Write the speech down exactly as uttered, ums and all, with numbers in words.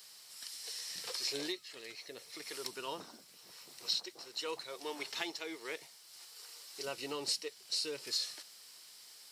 Just literally going to flick a little bit on. I'll stick to the gel coat, and when we paint over it, you'll have your non-stick surface.